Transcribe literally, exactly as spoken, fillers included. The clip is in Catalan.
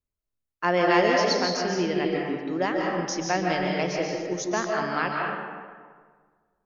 A vegades es fan servir en l'agricultura, principalment en caixes de fusta amb marc.